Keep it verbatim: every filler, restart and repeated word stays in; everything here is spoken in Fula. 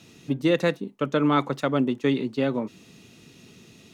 jeetati total mako caɓanɗe joyi e jeegom.